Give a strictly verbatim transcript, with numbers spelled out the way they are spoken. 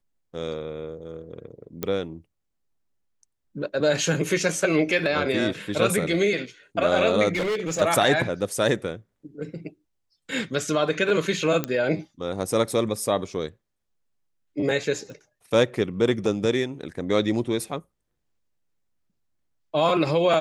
آه بران. لا بقى مفيش اسهل من كده ما يعني. فيش فيش رد اسهل. الجميل، ده رد لا ده, الجميل ده في بصراحة ساعتها، يعني. ده في ساعتها. بس بعد كده مفيش رد يعني. ما هسألك سؤال بس صعب شوية. ماشي اسأل. فاكر بيرك دنداريان اللي كان بيقعد يموت ويصحى؟ اه اللي هو